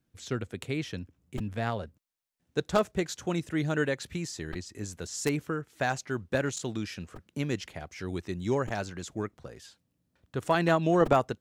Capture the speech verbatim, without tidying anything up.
certification invalid. The ToughPix twenty-three hundred X P series is the safer, faster, better solution for image capture within your hazardous workplace. To find out more about the